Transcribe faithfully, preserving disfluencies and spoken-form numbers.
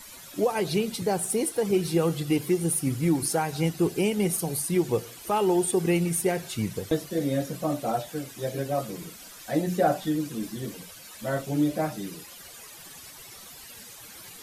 O agente da sexta Região de Defesa Civil, Sargento Emerson Silva, falou sobre a iniciativa. Uma experiência fantástica e agregadora. A iniciativa, inclusive, marcou minha carreira.